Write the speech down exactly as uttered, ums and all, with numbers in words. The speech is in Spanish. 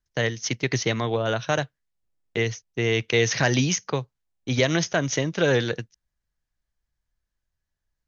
hasta el sitio que se llama Guadalajara, este, que es Jalisco, y ya no es tan centro del,